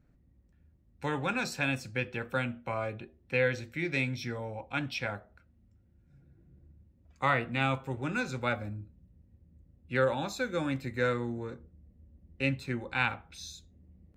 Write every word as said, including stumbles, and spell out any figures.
For Windows ten, it's a bit different, but there's a few things you'll uncheck. All right, now for Windows eleven, you're also going to go into Apps.